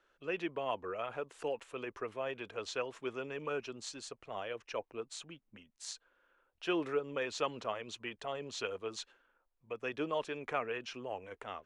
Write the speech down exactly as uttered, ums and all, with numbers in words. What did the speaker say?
Lady Barbara had thoughtfully provided herself with an emergency supply of chocolate sweetmeats. Children may sometimes be time servers, but they do not encourage long accounts.